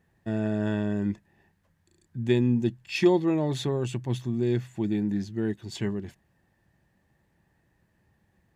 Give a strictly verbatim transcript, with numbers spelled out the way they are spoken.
And then the children also are supposed to live within this very conservative